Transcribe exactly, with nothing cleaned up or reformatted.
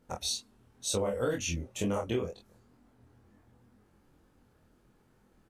apps, so I urge you to not do it.